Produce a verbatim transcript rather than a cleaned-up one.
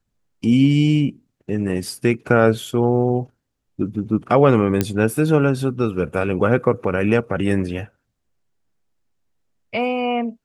Y en este caso, tu, tu, tu- ah, bueno, me mencionaste solo esos dos, ¿verdad? Lenguaje corporal y apariencia.